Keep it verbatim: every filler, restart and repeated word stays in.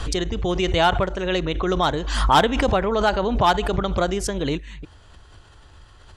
எச்சரித்து போதிய தயார்படுத்தல்களை மேற்கொள்ளுமாறு அறிவிக்கப்பட்டுள்ளதாகவும் பாதிக்கப்படும் பிரதேசங்களில்